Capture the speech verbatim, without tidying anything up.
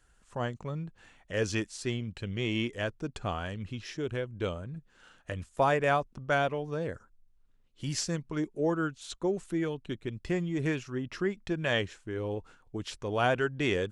Franklin, as it seemed to me at the time he should have done, and fight out the battle there. He simply ordered Schofield to continue his retreat to Nashville, which the latter did